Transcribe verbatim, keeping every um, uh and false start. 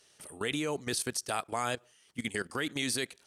radio misfits dot live. You can hear great music,